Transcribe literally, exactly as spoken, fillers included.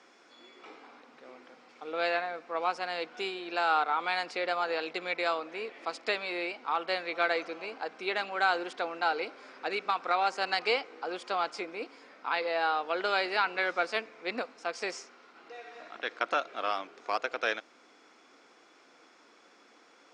అల్లు అనే ప్రభాస్ అనే వ్యక్తి ఇలా రామాయణం చేయడం అది అల్టిమేట్గా ఉంది. ఫస్ట్ టైం ఇది ఆల్ టైం రికార్డ్ అవుతుంది. అది తీయడం కూడా అదృష్టం ఉండాలి. అది మా ప్రభాస్ అన్నకే అదృష్టం వచ్చింది. World wise hundred percent win success. అంటే కథ పాత కథ అయినా